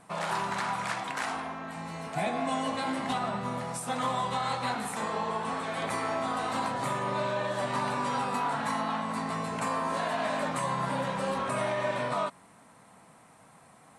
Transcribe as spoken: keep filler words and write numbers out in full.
E mo cantare sta nuova canzone,